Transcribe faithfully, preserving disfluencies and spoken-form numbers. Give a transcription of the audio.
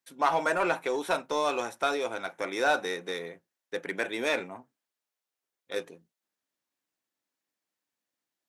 más o menos las que usan todos los estadios en la actualidad de, de, de primer nivel, ¿no? Este.